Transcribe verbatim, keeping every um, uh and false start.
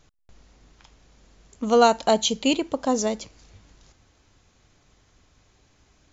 влад а четыре показать